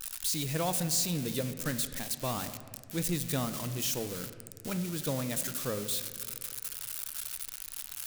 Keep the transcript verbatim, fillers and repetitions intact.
She had often seen the young prince pass by, with his gun on his shoulder, when he was going after crows.